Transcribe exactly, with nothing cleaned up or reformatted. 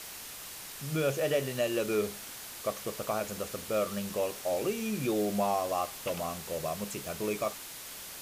Myös edellinen levy kaksituhattakahdeksantoista Burning Gold oli jumalattoman kova, mutta sitten tuli